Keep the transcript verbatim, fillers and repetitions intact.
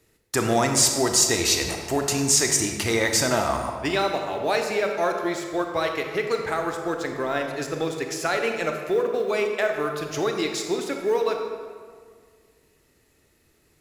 Des Moines Sports Station, fourteen sixty K X N O. The Yamaha Y Z F R three Sport Bike at Hicklin Power Sports and Grimes is the most exciting and affordable way ever to join the exclusive world of